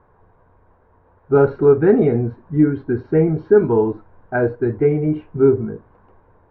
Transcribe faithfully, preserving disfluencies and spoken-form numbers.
The Slovenians used the same symbols as the Danish movement.